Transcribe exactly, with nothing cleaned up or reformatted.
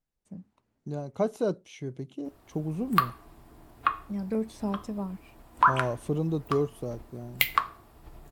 Yani kaç saat pişiyor peki? Çok uzun mu? Ya dört saati var. Aa, fırında dört saat yani.